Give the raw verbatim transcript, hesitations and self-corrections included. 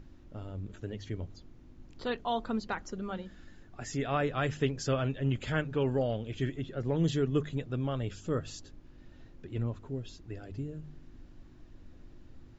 um, for the next few months. So it all comes back to the money. I see. I, I think so, and, and you can't go wrong if you, if, as long as you're looking at the money first. But you know, of course, the idea